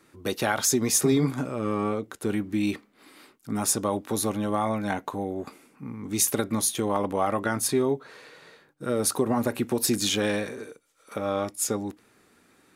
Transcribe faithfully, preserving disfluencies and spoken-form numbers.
beťár si myslím, ktorý by na seba upozorňoval nejakou výstrednosťou alebo aroganciou. Skôr mám taký pocit, že celú